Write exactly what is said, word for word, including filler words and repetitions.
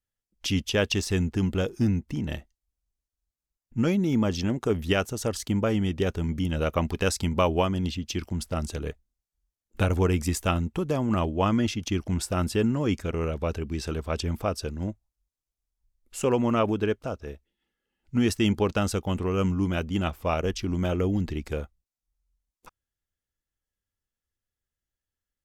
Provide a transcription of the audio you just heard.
ci ceea ce se întâmplă în tine. Noi ne imaginăm că viața s-ar schimba imediat în bine dacă am putea schimba oamenii și circumstanțele. Dar vor exista întotdeauna oameni și circumstanțe noi cărora va trebui să le facem față, nu? Solomon a avut dreptate. Nu este important să controlăm lumea din afară, ci lumea lăuntrică.